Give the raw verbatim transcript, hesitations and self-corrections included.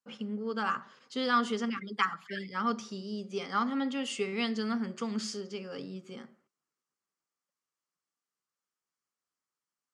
评估的啦，就是让学生给他们打分，然后提意见，然后他们就学院真的很重视这个意见。